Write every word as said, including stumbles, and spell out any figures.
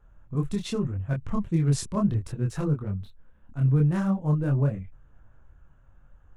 Both the children had promptly responded to the telegrams and were now on their way.